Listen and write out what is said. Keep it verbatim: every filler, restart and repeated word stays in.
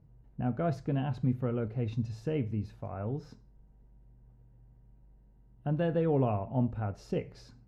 Now Geist is going to ask me for a location to save these files, and there they all are on pad six.